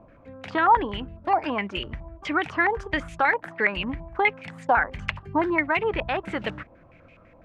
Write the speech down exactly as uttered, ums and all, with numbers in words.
Johnny or Andy. To return to the start screen, click Start. When you're ready to exit the